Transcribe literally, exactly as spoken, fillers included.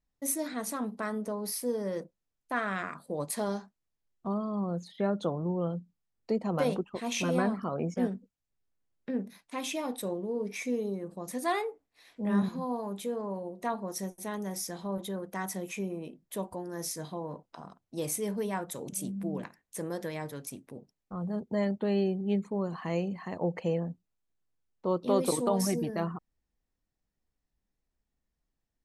就是他上班都是搭火车，哦，需要走路了，对他蛮不对，错，他需蛮蛮要，好一下。嗯。嗯，他需要走路去火车站，然嗯后就到火车站的时候就搭车去做工的时候，呃，也是会要走几步嗯，啦，怎么都要走几步，哦，那那样对孕妇还还 OK 了，多多因为说走动会比较是好。